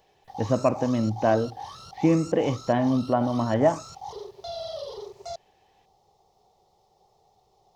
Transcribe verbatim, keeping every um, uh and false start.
Esa parte mental siempre está en un plano más allá.